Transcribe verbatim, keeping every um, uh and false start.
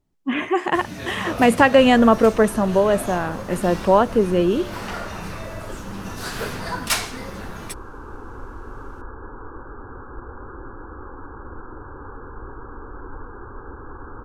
Mas tá ganhando uma proporção boa essa essa hipótese aí?